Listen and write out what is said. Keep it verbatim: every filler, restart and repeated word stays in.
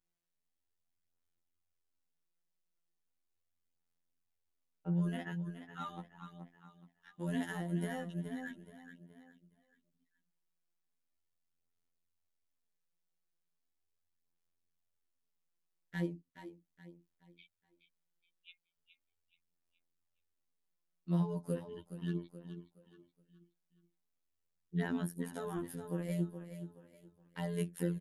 أيوه. ما هو كل لا مذكور طبعا في القرآن. قال لك في